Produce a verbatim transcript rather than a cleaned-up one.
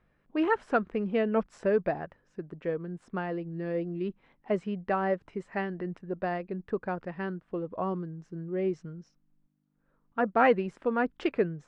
"We have something here not so bad," said the German, smiling knowingly as he dived his hand into the bag and took out a handful of almonds and raisins. "I buy these for my chickens,"